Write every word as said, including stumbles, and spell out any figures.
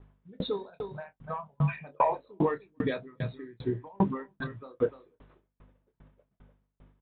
Mitchell and MacDonald had also worked together on series Revolver and Velvet.